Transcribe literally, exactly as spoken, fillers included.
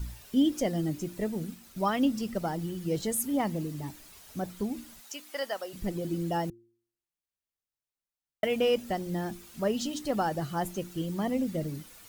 ಈ ಚಲನಚಿತ್ರವು ವಾಣಿಜ್ಯಿಕವಾಗಿ ಯಶಸ್ವಿಯಾಗಲಿಲ್ಲ ಮತ್ತು ಚಿತ್ರದ ವೈಫಲ್ಯದಿಂದ ಬರ್ಡೆ ತನ್ನ ವೈಶಿಷ್ಟ್ಯವಾದ ಹಾಸ್ಯಕ್ಕೆ ಮರಳಿದರು.